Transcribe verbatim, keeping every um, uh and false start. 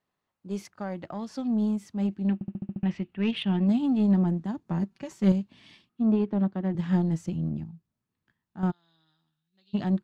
This card also means may pinupunta na situation na hindi naman dapat kasi hindi ito nakatadhana sa inyo. Ah, naging